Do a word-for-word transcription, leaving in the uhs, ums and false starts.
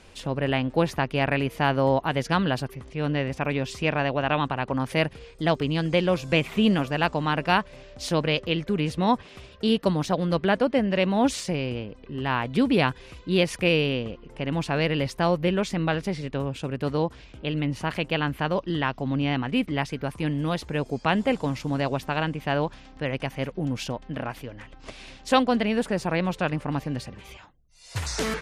sobre la encuesta que ha realizado ADESGAM, la Asociación de Desarrollo Sierra de Guadarrama, para conocer la opinión de los vecinos de la comarca sobre el turismo. Y como segundo plato tendremos eh, la lluvia, y es que queremos saber el estado de los embalses y todo, sobre todo el mensaje que ha lanzado la Comunidad de Madrid. La situación no es preocupante, el consumo de agua está garantizado, pero hay que hacer un uso racional. Son contenidos que desarrollamos tras la información de servicio.